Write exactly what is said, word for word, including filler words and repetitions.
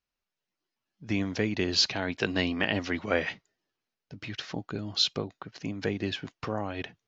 The invaders carried the name everywhere. The beautiful girl spoke of the invaders with pride.